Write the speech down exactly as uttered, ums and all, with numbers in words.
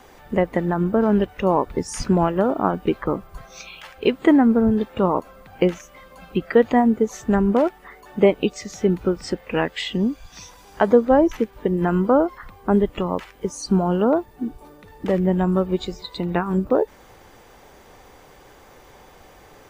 that the number on the top is smaller or bigger. If the number on the top is bigger than this number, then it's a simple subtraction. Otherwise, if the number on the top is smaller than the number which is written downward,